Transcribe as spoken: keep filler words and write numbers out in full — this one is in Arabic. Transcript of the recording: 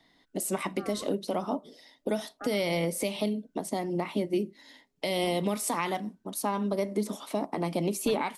بس ما حبيتهاش قوي بصراحة. رحت آه، ساحل مثلا الناحية دي. آه، مرسى علم مرسى علم بجد تحفة. أنا كان نفسي عارفة